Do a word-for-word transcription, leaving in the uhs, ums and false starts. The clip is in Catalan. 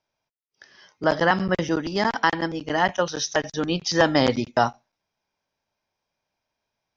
La gran majoria han emigrat als Estats Units d'Amèrica.